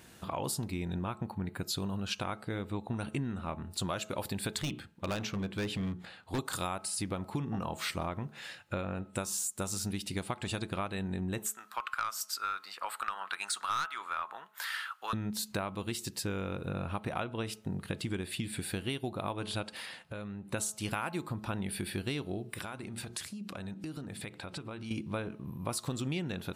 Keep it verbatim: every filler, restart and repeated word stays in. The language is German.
nach außen gehen, in Markenkommunikation auch eine starke Wirkung nach innen haben. Zum Beispiel auf den Vertrieb. Allein schon mit welchem Rückgrat sie beim Kunden aufschlagen. Das, das ist ein wichtiger Faktor. Ich hatte gerade in dem letzten Podcast, den ich aufgenommen habe, da ging es um Radiowerbung. Und da berichtete H P Albrecht, ein Kreativer, der viel für Ferrero gearbeitet hat, dass die Radiokampagne für Ferrero gerade im Vertrieb einen irren Effekt hatte, weil die, weil was konsumieren denn